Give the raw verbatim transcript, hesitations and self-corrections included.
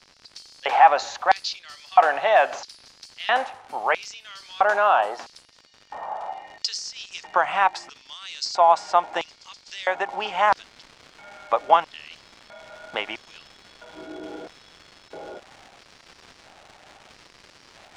They have us scratching our modern heads and raising our modern eyes to see if perhaps the Maya saw something up there that we haven't. But one day, maybe we'll.